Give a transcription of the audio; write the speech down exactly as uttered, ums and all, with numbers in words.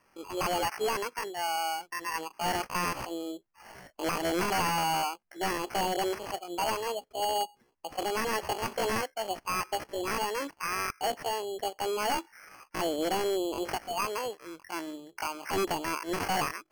y si hay vacía, ¿no? Cuando, cuando a lo mejor estás en, en la primaria, bueno, este iremos en secundaria, ¿no? Y es que el ser humano, al ser racional, pues está destinado, ¿no? Está hecho en cierto modo a vivir en, en sociedad, ¿no? Y con, con gente, no, no sola, ¿no?